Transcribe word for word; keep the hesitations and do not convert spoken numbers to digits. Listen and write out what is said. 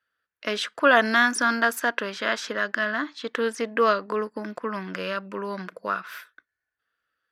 Ekikula Nnansonda ssatu ekya kiragala kituuziddwa waggulu ku nkulungo eya bbulu omukwafu.